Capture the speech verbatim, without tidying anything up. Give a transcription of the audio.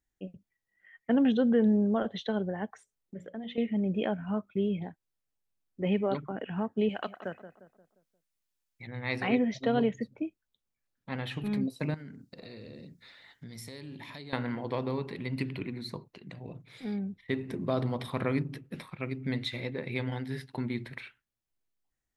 إيه. انا مش ضد ان المرأة تشتغل، بالعكس، بس انا شايفة ان دي ارهاق ليها. ده هيبقى بالظبط. أرق- ارهاق ليها اكتر. يعني انا عايز اقول لك عايزة تشتغل يا برضه، ستي. انا شفت امم. مثلا آه، مثال حي عن الموضوع دوت اللي انت بتقوليه بالظبط، اللي هو امم. ست بعد ما اتخرجت اتخرجت من شهادة، هي مهندسة كمبيوتر.